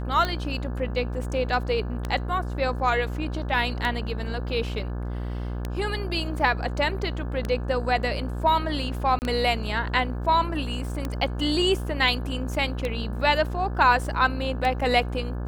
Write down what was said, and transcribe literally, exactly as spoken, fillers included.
technology to predict the state of the atmosphere for a future time and a given location. Human beings have attempted to predict the weather informally for millennia, and formally since at least the nineteenth century. Weather forecasts are made by collecting